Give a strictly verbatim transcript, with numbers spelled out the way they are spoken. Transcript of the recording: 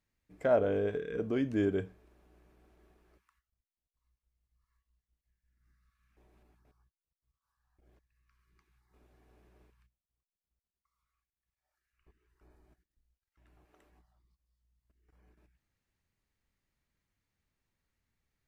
Cara, é, é doideira.